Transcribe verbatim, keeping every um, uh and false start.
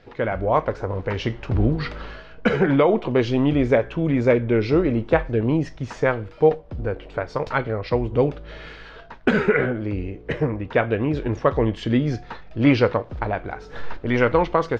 que la boîte, fait que ça va empêcher que tout bouge. L'autre, ben, j'ai mis les atouts, les aides de jeu et les cartes de mise qui ne servent pas de toute façon à grand-chose d'autre. les, les cartes de mise, une fois qu'on utilise les jetons à la place. Mais les jetons, je pense que